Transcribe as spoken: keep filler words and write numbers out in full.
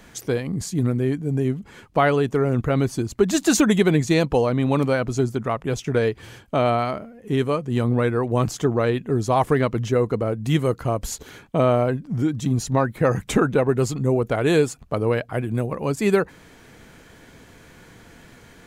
things, you know, and they then they violate their own premises. But just to sort of give an example, I mean, one of the episodes that dropped yesterday, uh, Ava, the young writer, wants to write or is offering up a joke about Diva Cups. Uh, the Jean Smart character, Deborah, doesn't know what that is. By the way, I didn't know what it was either.